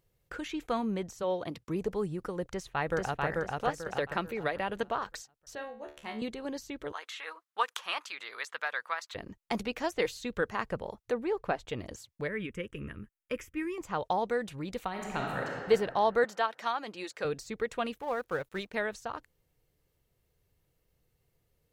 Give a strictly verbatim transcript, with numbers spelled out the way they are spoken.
Cushy foam midsole and breathable eucalyptus fiber uppers. Fiber uppers. Plus, they're comfy right out of the box. So what can you do in a super light shoe? What can't you do is the better question. And because they're super packable, the real question is, where are you taking them? Experience how Allbirds redefines comfort. Visit allbirds dot com and use code super twenty-four for a free pair of socks.